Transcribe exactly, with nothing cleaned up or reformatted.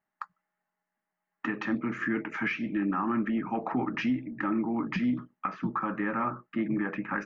Der Tempel führt verschiedene Namen wie Hokko-ji, Gango-ji, Asuka-dera, gegenwärtig heißt